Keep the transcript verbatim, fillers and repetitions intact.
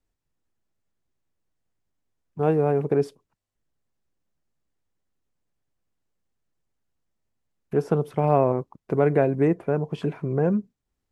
ايوه ايوه فاكر اسمه. لسه انا بصراحه كنت برجع البيت فاهم، اخش الحمام